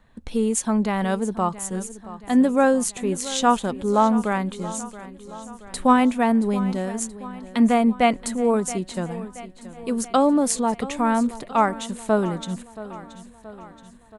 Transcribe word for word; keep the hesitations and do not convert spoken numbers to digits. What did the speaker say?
The peas hung down over the boxes, and the rose trees shot up long branches, twined round the windows, and then bent towards each other. It was almost like a triumphant arch of foliage and